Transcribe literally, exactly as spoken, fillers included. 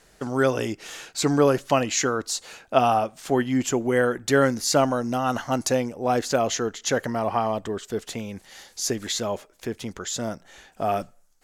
some really some really funny shirts uh, for you to wear during the summer, non-hunting lifestyle shirts. Check them out, Ohio Outdoors fifteen. Save yourself fifteen percent. Uh,